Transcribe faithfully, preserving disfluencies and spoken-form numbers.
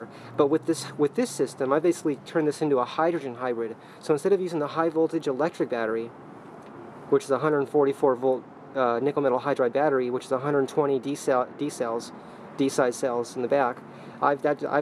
But with this with this system, I basically turned this into a hydrogen hybrid. So instead of using the high voltage electric battery, which is a one hundred forty-four volt uh, nickel metal hydride battery, which is one hundred twenty D cell D cells, D size cells in the back, I've that I've